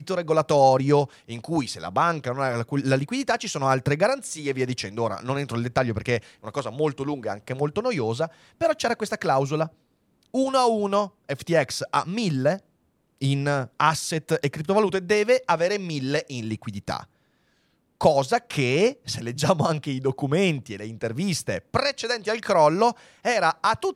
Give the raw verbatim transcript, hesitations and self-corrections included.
regolatorio in cui se la banca non ha la liquidità ci sono altre garanzie e via dicendo. Ora non entro nel dettaglio perché è una cosa molto lunga e anche molto noiosa, però c'era questa clausola uno a uno, F T X a mille in asset e criptovalute, deve avere mille in liquidità, cosa che, se leggiamo anche i documenti e le interviste precedenti al crollo, era a tutti